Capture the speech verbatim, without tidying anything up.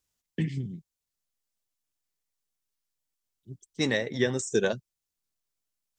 İkisine yanı sıra